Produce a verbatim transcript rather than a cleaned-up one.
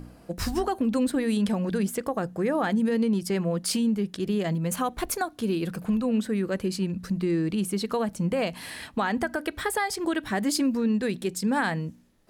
부부가 공동 소유인 경우도 있을 것 같고요. 아니면은 이제 뭐 지인들끼리 아니면 사업 파트너끼리 이렇게 공동 소유가 되신 분들이 있으실 것 같은데 뭐 안타깝게 파산 신고를 받으신 분도 있겠지만